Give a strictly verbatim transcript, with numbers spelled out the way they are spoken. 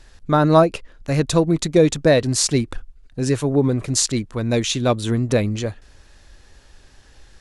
Manlike, they had told me to go to bed and sleep, as if a woman can sleep when those she loves are in danger.